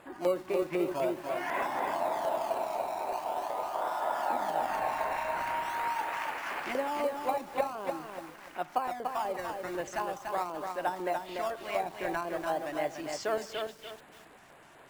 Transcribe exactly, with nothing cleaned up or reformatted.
Multi people. You know, like John, a firefighter from the South Bronx that I met shortly after nine eleven as he searched